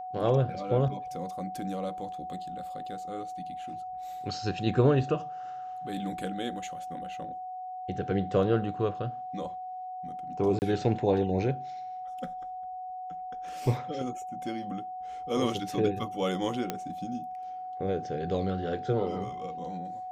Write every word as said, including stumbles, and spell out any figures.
Ah ouais, à ce Derrière la point-là. porte, en train de tenir la porte pour pas qu'il la fracasse. Ah, c'était quelque chose. Ça s'est fini comment l'histoire? Bah, ils l'ont calmé, moi je suis resté dans ma chambre. Et t'as pas mis de torgnole du coup après? Non, on m'a pas mis de T'as osé torgnole. descendre pour aller manger? Ah non, c'était terrible. Ah Ouais, non, je ça te descendais fait. pas pour aller manger, là, c'est fini. Ouais, t'allais dormir Ouais, directement, ouais, hein. ouais, bah, vraiment.